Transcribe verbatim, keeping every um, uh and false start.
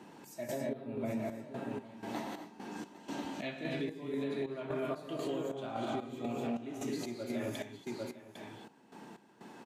Saturn combine after before the first four charge your phone at least sixty percent.